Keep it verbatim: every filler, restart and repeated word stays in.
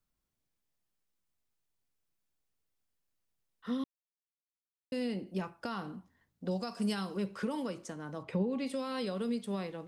그 약간 너가 그냥 왜 그런 거 있잖아. "너 겨울이 좋아? 여름이 좋아?" 이러면